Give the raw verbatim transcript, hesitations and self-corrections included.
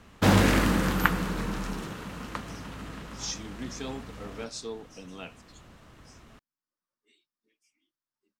She refilled her vessel and left.